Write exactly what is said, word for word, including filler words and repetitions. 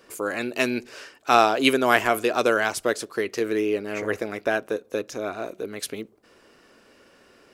And and uh, even though I have the other aspects of creativity and everything sure. like that that that uh, that makes me